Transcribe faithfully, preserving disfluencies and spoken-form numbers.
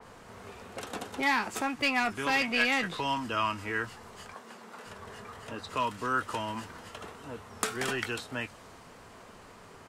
Yeah, something outside the edge. Extra comb down here. It's called burr comb. It really just makes